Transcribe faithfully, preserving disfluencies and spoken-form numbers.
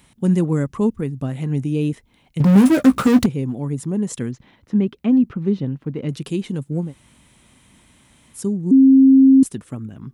when they were appropriated by Henry the Eighth, it never occurred to him or his ministers to make any provision for the education of women. So wrested from them.